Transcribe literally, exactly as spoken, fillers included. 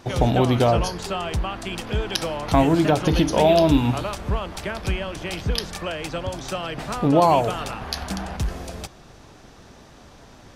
From Odegaard. Can Odegaard take it on? Wow.